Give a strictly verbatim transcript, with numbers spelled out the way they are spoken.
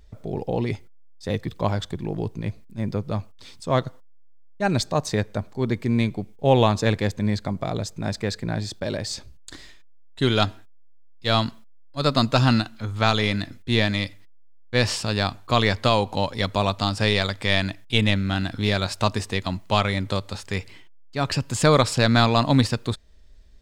Liverpool oli seitsemänkymmentä-kahdeksankymmentäluvut, niin, niin tota, se on aika jännä statsi, että kuitenkin niin kuin ollaan selkeästi niskan päällä näissä keskinäisissä peleissä. Kyllä, ja otetaan tähän väliin pieni vessa- ja kaljatauko ja palataan sen jälkeen enemmän vielä statistiikan pariin. Toivottavasti jaksatte seurassa ja me ollaan omistettu